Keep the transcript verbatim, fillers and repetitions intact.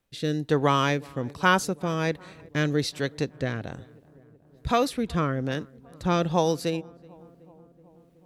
derived from classified and restricted data. Post-retirement, Todd Halsey